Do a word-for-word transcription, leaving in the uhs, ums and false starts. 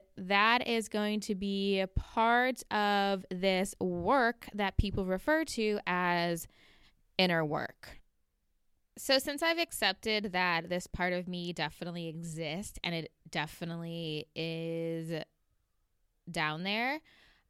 that is going to be part of this work that people refer to as inner work. So since I've accepted that this part of me definitely exists and it definitely is down there,